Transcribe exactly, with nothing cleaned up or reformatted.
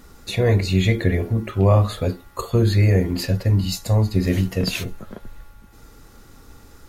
La législation exigeait que les routoirs soient creusés à une certaine distance des habitations.